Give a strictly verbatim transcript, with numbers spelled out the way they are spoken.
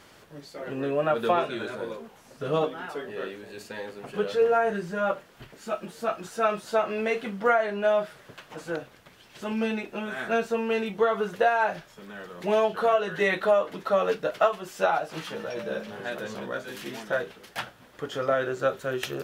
And when I find the hook, yeah, you was just saying some shit. Put your lighters up, something, something, something, something, make it bright enough. I said, so many, uh, so many brothers died. We don't call it dead, call we call it the other side, some shit like that. I had that some recipes type. Put your lighters up type shit.